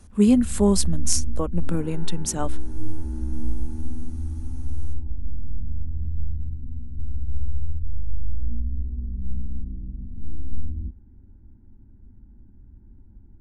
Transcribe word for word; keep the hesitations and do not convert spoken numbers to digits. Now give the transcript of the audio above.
Reinforcements, thought Napoleon to himself.